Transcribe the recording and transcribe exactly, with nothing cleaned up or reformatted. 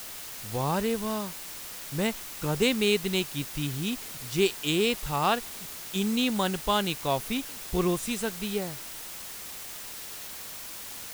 वाह् रे वाह्! में कदें मेद नेईं कीती ही जे एह् थाह्‌र इन्नी मनभानी कॉफी परोसी सकदी ऐ।